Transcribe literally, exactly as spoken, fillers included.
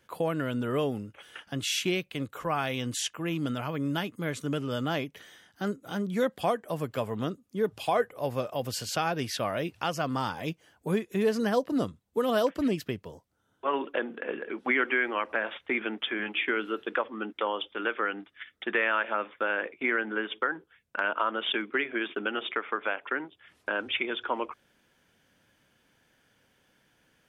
corner in their own and shake and cry and scream, and they're having nightmares in the middle of the night. And and you're part of a government, you're part of a of a society, sorry, as am I, who, who isn't helping them. We're not helping these people. Well, and uh, we are doing our best, Stephen, to ensure that the government does deliver. And today I have uh, here in Lisburn, uh, Anna Soubry, who is the Minister for Veterans. Um, she has come across